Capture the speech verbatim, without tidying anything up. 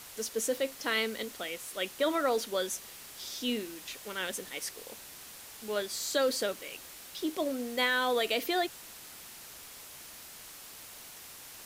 the specific time and place. Like, Gilmore Girls was huge when I was in high school. Was so, so big. People now, like, I feel like